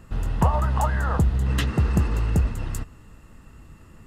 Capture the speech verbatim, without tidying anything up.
Loud and clear.